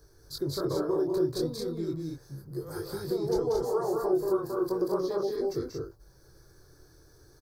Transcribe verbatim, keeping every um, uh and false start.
is concerned, or will it continue to be heaving to and fro from the foreseeable future?